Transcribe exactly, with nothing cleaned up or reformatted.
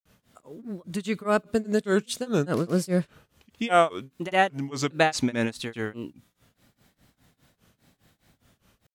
Did you grow up in the church then? That was your... Yeah, Dad was a Baptist minister.